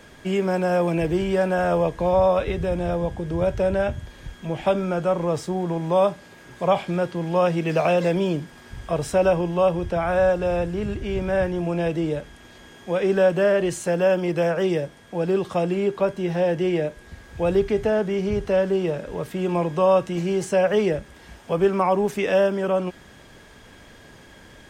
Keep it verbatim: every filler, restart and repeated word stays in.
إمامنا ونبينا وقائدنا وقدوتنا محمد رسول الله رحمة الله للعالمين، أرسله الله تعالى للإيمان مناديا وإلى دار السلام داعيا وللخليقة هاديا ولكتابه تاليا وفي مرضاته ساعيا وبالمعروف آمرا